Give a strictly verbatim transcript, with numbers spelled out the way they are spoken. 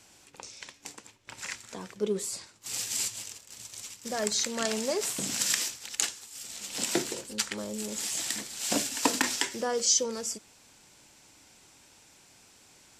Так, Брюс. Дальше майонез. майонез. Дальше у нас